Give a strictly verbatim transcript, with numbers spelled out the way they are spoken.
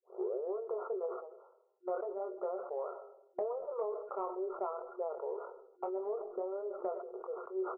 With definitions, noted as therefore, only the most commonly found examples and the most generally accepted descriptions